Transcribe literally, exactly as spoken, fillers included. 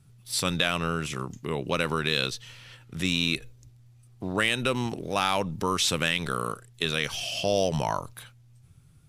Sundowners or, or whatever it is, the random loud bursts of anger is a hallmark